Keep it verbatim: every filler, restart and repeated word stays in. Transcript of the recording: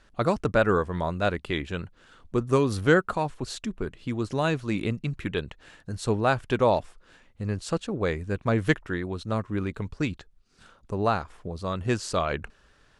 I got the better of him on that occasion, but though Zverkov was stupid, he was lively and impudent, and so laughed it off, and in such a way that my victory was not really complete. The laugh was on his side.